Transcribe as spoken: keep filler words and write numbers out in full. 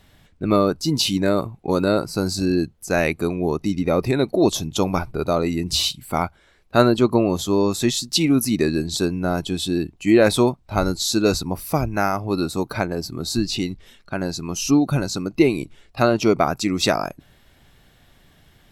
那么近期呢，我呢算是在跟我弟弟聊天的过程中吧，得到了一点启发。他呢就跟我说，随时记录自己的人生，那就是举例来说，他呢吃了什么饭啊，或者说看了什么事情，看了什么书，看了什么电影，他呢就会把它记录下来。